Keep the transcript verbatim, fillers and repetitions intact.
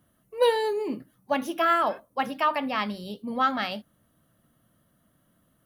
มึงวันที่เก้าวันที่เก้ากันยานี้มึงว่างไหม